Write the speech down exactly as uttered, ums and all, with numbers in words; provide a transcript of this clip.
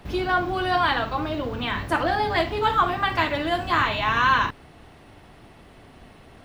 พี่เริ่มพูดเรื่องอะไรเราก็ไม่รู้เนี่ยจากเรื่องเล็กๆพี่ก็ทำให้มันกลายเป็นเรื่องใหญ่อะ